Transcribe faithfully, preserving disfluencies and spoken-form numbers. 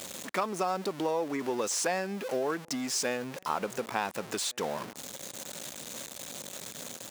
comes on to blow, we will ascend or descend out of the path of the storm.